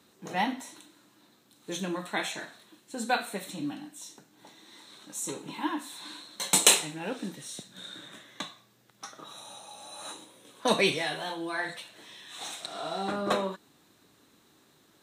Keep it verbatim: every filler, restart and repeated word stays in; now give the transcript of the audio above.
vent. There's no more pressure. So it's about fifteen minutes. Let's see what we have. I have not opened this. Oh, oh yeah, that'll work. Oh.